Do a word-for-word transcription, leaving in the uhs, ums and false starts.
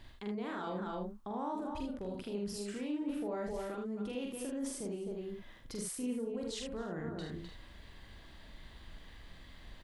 And now all the people came streaming forth from the gates of the city to see the witch burned.